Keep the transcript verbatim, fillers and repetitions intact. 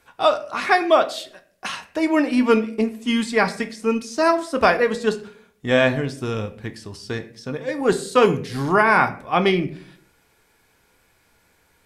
Uh, how much? They weren't even enthusiastic themselves about it. It was just, yeah, here's the Pixel six. And it, it was so drab. I mean,